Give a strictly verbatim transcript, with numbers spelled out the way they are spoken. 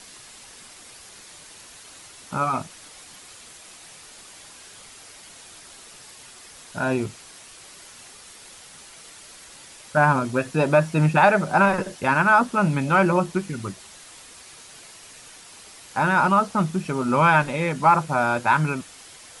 اه. ايوه فاهمك، بس بس مش عارف انا، يعني انا اصلا من النوع اللي هو السوشيبل. انا انا اصلا سوشيبل، اللي هو يعني ايه، بعرف اتعامل